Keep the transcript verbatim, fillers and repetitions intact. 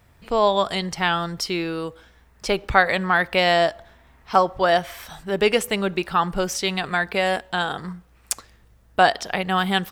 people in town to take part in market, help with, the biggest thing would be composting at market. Um, but I know a handful